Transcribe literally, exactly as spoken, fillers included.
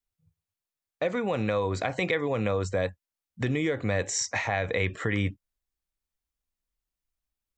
everyone knows, I think everyone knows that the New York Mets have a pretty